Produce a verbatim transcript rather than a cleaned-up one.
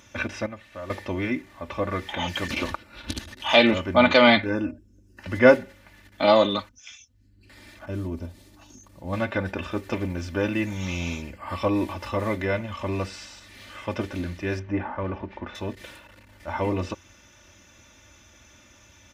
اخر سنه في علاج طبيعي، هتخرج كمان كام شهر. حلو، وانا فبالنسبه كمان. لي بجد اه والله. حلو ده. وانا كانت الخطه بالنسبه لي اني هخل... هتخرج، يعني هخلص فتره الامتياز دي، هحاول اخد كورسات، احاول